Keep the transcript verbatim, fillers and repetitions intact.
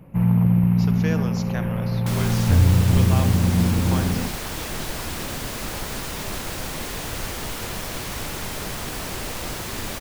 Surveillance cameras were set to allow points.